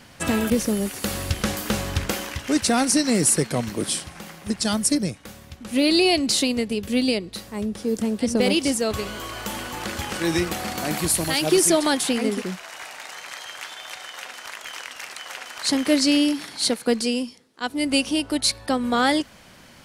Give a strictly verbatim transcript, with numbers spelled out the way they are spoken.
Thank you so much. कोई chance ही नहीं इससे कम, कुछ कोई चांस ही नहीं। Brilliant, Srinidhi, brilliant. Thank you, thank you and so very much. Very deserving. Srinidhi, thank you so much. Thank you so much, Srinidhi. Shankar ji, शफकत जी, आपने देखी कुछ कमाल